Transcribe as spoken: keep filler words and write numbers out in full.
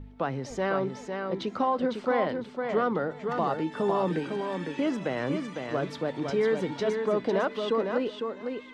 by his sound, that she called her friend, drummer Bobby Colomby. His band, Blood, Sweat and Tears, had just broken up shortly